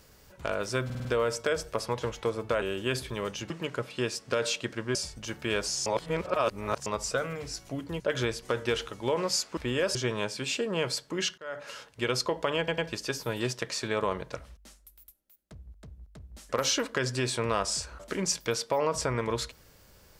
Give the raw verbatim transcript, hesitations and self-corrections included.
зет ди о эс тест, посмотрим, что за датчики. Есть у него спутников, есть датчики приблизительности, джи пи эс, полноценный спутник. Также есть поддержка глонасс, пи эс, движение освещения, вспышка, гироскопа нет, естественно, есть акселерометр. Прошивка здесь у нас, в принципе, с полноценным русским